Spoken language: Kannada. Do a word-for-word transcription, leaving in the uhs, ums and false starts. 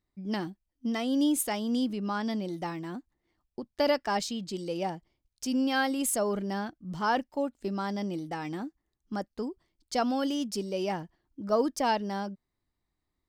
ನ ನೈನಿ-ಸೈನಿ ವಿಮಾನ ನಿಲ್ದಾಣ, ಉತ್ತರಕಾಶಿ ಜಿಲ್ಲೆಯ ಚಿನ್ಯಾಲಿಸೌರ್‌ನ ಭಾರ್ಕೋಟ್ ವಿಮಾನ ನಿಲ್ದಾಣ ಮತ್ತು ಚಮೋಲಿ ಜಿಲ್ಲೆಯ ಗೌಚಾರ್‌ನ